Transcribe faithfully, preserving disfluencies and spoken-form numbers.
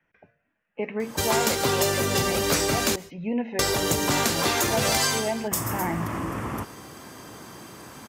It required to make endless universes travel through endless time.